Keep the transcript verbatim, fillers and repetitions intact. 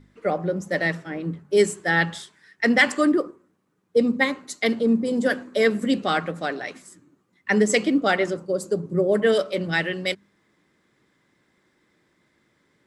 problems that I find is that, and that's going to impact and impinge on every part of our life. And the second part is, of course, the broader environment.